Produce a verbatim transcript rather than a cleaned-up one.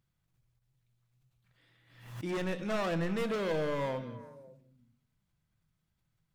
Y en, no, en enero...